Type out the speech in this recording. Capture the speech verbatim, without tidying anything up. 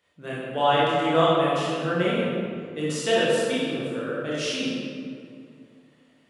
Then why did you not mention her name, instead of speaking of her as she?